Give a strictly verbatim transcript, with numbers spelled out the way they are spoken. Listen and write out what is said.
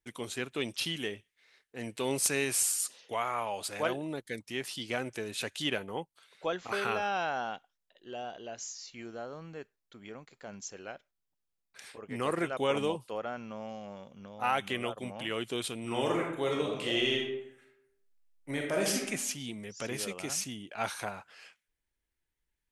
el concierto en Chile. Entonces, wow, o sea, era ¿Cuál, una cantidad gigante de Shakira, ¿no? cuál fue Ajá. la, la, la ciudad donde tuvieron que cancelar? Porque No creo que la recuerdo, promotora no, no, ah, que no la no armó. cumplió y todo eso. No recuerdo que... Me parece que sí, me Sí, parece que ¿verdad? sí, ajá.